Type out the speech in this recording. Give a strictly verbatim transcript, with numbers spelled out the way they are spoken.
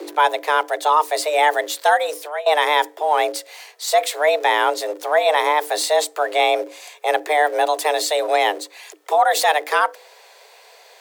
By the conference office, he averaged thirty-three and a half points, six rebounds, and three and a half assists per game in a pair of Middle Tennessee wins. Porter set a comp.